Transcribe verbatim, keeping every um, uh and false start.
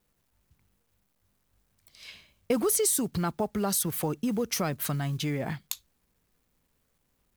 Egusi soup na popular soup for Igbo tribe for Nigeria.